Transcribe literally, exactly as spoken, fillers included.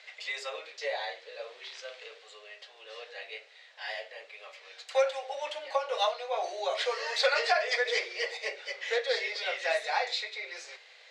Ihlisa ukuthi hayi phela ukushisa phepho uzowethula kodwa ke hayi akunankinga mfowethu. Futhi ukuthi umkhondo ngawunikwa uwa kusho ukuthi namhlanje phethwe yini? Phethwe yini namhlanje? Hayi shitshile izinto.